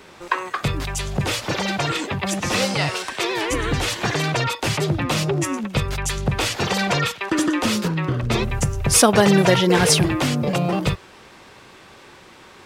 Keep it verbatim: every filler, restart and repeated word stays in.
Sorbonne Nouvelle Génération.